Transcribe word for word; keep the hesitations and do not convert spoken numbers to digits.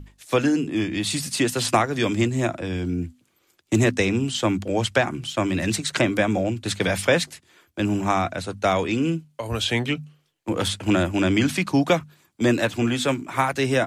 Forleden, øh, sidste tirsdag, snakkede vi om hende her, øh, hende her dame, som bruger sperm som en ansigtscreme hver morgen. Det skal være friskt, men hun har, altså, der er jo ingen... Og hun er single. Hun er, hun er, hun er milfi cougar, men at hun ligesom har det her